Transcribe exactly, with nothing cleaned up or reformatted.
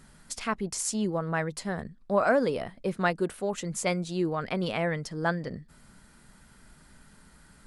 happy to see you on my return, or earlier, if my good fortune sends you on any errand to London.